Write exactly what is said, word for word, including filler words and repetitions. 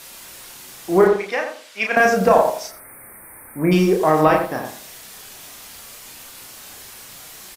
Where do we get? Even as adults, we are like that.